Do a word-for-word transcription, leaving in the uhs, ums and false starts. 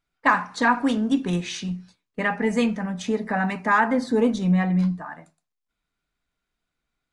Caccia quindi pesci, che rappresentano circa la metà del suo regime alimentare.